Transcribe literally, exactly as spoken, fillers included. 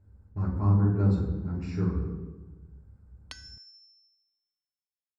My father doesn't, I'm sure.